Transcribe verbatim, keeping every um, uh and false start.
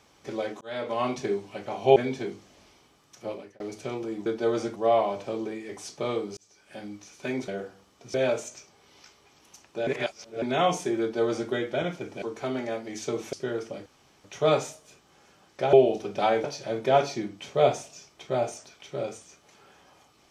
could like grab onto, like a hold into. Felt like I was totally, that there was a raw, totally exposed, and things there, the best. That I now see that there was a great benefit that were coming at me so fierce, like, trust, got hold to dive, I've got you, trust, trust, trust.